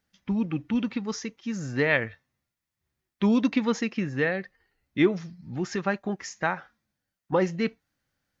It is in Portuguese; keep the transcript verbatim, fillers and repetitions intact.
tudo, tudo que você quiser. Tudo que você quiser, eu, você vai conquistar. Mas depois